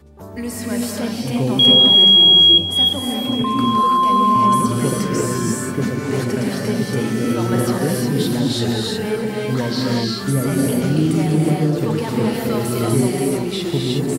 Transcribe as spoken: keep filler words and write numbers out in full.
Le soin du capitaine en fait sa formule unique au tous. Perte de vitalité, formation de la bouche, courageux, sec, éternel, pour garder la force et la santé de mes cheveux.